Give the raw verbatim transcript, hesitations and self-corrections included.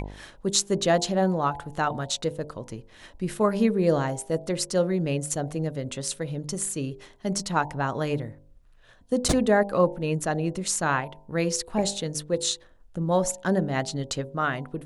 which the judge had unlocked without much difficulty, before he realized that there still remained something of interest for him to see and to talk about later. The two dark openings on either side raised questions which the most unimaginative mind would